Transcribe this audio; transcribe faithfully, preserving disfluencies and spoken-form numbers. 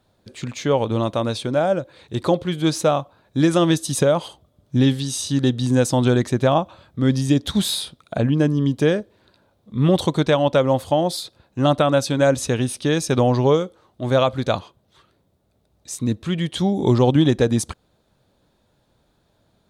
culture de l'international et qu'en plus de ça, les investisseurs, les V C, les business angels, et cetera, me disaient tous à l'unanimité « montre que tu es rentable en France, l'international c'est risqué, c'est dangereux, on verra plus tard ». Ce n'est plus du tout aujourd'hui l'état d'esprit.